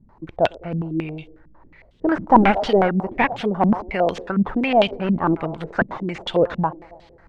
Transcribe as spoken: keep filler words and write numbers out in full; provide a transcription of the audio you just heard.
dot A U. We'll stand up today with a track from Hobbs Pills from the twenty eighteen album Reflection is Torture.